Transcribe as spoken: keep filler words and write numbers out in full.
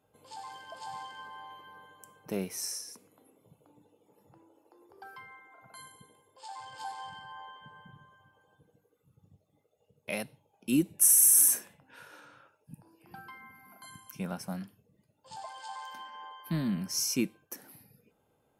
Tes. At its. Okay, last one. Hmm, sit.